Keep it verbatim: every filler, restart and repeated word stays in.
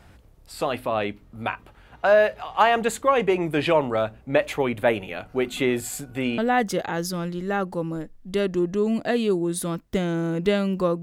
sci-fi map. Uh, I am describing the genre Metroidvania, which is the